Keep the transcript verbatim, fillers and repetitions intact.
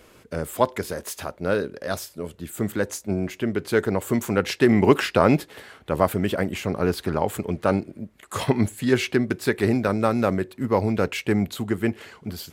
äh, fortgesetzt hat. Ne? Erst noch die fünf letzten Stimmbezirke, noch fünfhundert Stimmen Rückstand. Da war für mich eigentlich schon alles gelaufen. Und dann kommen vier Stimmbezirke hintereinander mit über hundert Stimmen Zugewinn. Und es